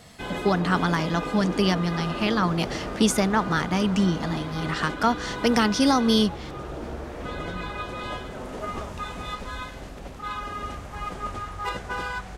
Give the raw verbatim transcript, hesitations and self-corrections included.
ควรทำอะไรเราควรเตรียมยังไงให้เราเนี่ยพรีเซนต์ออกมาได้ดีอะไรอย่างงี้นะคะก็เป็นการที่เรามี